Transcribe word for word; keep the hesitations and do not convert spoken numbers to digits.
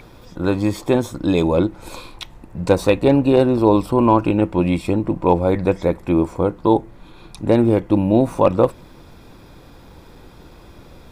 resistance level. The second gear is also not in a position to provide the tractive effort, so then we have to move for the